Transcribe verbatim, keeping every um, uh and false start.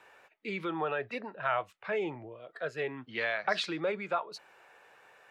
even when I didn't have paying work, as in, yes. actually, maybe that was